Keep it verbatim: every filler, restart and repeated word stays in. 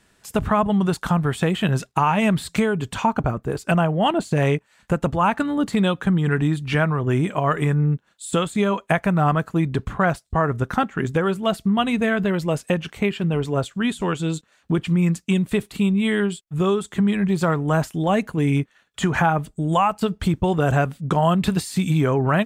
That's the problem with this conversation is I am scared to talk about this. And I want to say that the Black and the Latino communities generally are in socioeconomically depressed part of the countries. There is less money there. There is less education. There is less resources, which means in fifteen years, those communities are less likely to have lots of people that have gone to the C E O rank